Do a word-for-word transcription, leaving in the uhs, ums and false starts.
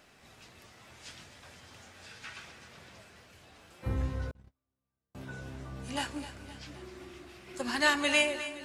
يا لهوي، طب هنعمل ايه؟